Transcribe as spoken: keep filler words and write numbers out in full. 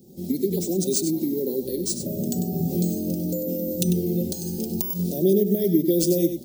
Do you think your phone's listening to you at all times? I mean, it might, because like